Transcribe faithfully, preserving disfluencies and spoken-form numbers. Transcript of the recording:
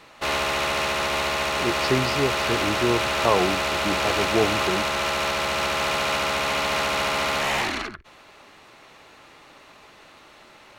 It's easier to endure the cold if you have a warm drink.